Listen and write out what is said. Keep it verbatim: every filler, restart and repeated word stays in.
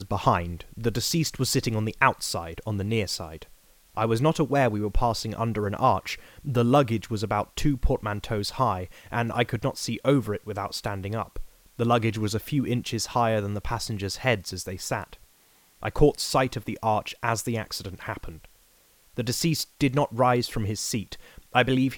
behind. The deceased was sitting on the outside, on the near side. I was not aware we were passing under an arch. The luggage was about two portmanteaus high, and I could not see over it without standing up. The luggage was a few inches higher than the passengers' heads as they sat. I caught sight of the arch as the accident happened. The deceased did not rise from his seat. I believe